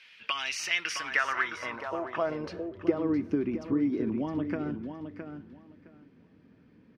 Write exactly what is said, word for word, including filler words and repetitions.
By Sanderson by Gallery Sanderson in Gallery Auckland, in Gallery thirty-three in Wanaka,